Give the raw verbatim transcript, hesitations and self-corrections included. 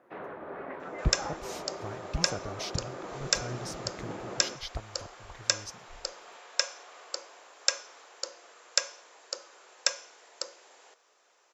Der Kopf war in dieser Darstellung immer Teil des mecklenburgischen Stammwappen gewesen.